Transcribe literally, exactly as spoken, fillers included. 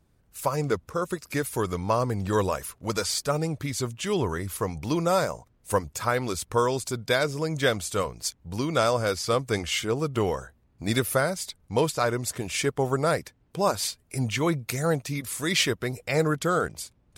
Find the perfect gift for the mom in your life with a stunning piece of jewelry from Blue Nile. From timeless pearls to dazzling gemstones, Blue Nile has something she'll adore. Need it fast? Most items can ship overnight. Plus, enjoy guaranteed free shipping and returns.